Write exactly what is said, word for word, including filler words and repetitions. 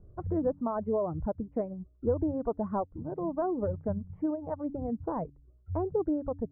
After this module on puppy training, you'll be able to help little Rover from chewing everything in sight, and you'll be able to